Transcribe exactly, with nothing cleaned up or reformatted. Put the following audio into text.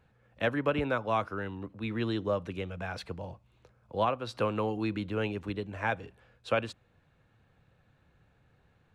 Everybody in that locker room, we really love the game of basketball. A lot of us don't know what we'd be doing if we didn't have it. So I just